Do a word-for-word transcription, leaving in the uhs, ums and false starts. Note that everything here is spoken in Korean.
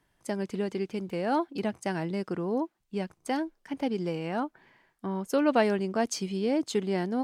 장을 들려드릴 텐데요. 일 악장 알레그로, 이 악장 칸타빌레예요. 어, 솔로 바이올린과 지휘의 줄리아노